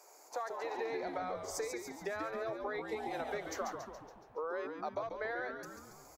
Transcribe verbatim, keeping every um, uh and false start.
Talking to you today about safe downhill braking in a big truck. We're in above Merritt.